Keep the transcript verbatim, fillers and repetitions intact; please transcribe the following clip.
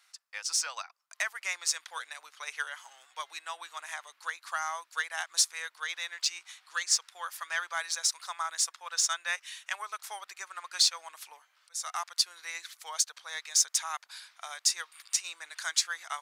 as a sellout. Every game is important that we play here at home, but we know we're going to have a great crowd, great atmosphere, great energy, great support from everybody that's going to come out and support us Sunday, and we'll look forward to giving them a good show on the floor. It's an opportunity for us to play against a top uh, tier team in the country. Uh,